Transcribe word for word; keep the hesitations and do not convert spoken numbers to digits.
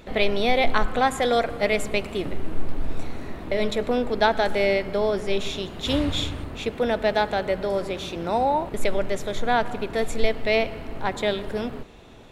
premiere a claselor respective. Începând cu data de douăzeci și cinci și până pe data de douăzeci și nouă se vor desfășura activitățile pe acel câmp.